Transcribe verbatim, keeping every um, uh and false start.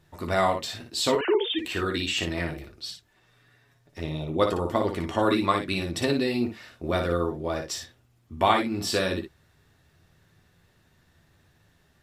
about Social Security shenanigans and what the Republican Party might be intending, whether what Biden said